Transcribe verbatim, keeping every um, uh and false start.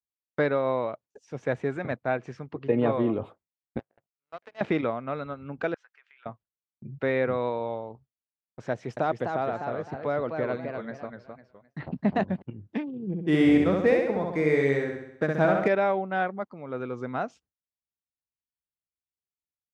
Pero, o sea, sí es de metal, sí es un Tenía poquito filo. no tenía filo, no no, nunca le saqué filo, Mm. pero, o sea, sí estaba pesada, ¿sabes? Sí puede golpear a alguien con eso. Ujú. Y no sé, como que pensaron que era una arma como la de los demás.